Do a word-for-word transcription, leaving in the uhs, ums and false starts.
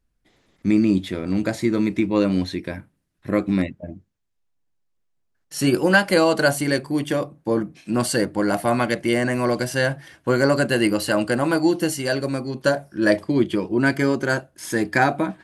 Mi nicho, nunca ha sido mi tipo de música. Rock metal. Sí, una que otra sí le escucho por, no sé, por la fama que tienen o lo que sea, porque es lo que te digo, o sea, aunque no me guste, si algo me gusta, la escucho. Una que otra se escapa,